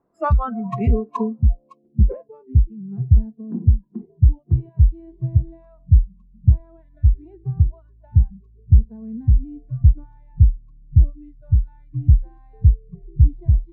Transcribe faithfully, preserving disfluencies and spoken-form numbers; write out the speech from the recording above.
Someone who feel cool.